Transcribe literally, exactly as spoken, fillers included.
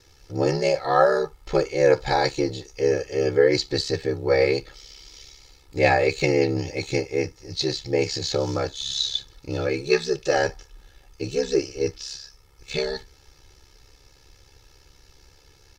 when they are put in a package in, in a very specific way, yeah, it can, it can, it, it just makes it so much, you know, it gives it that, it gives it its character.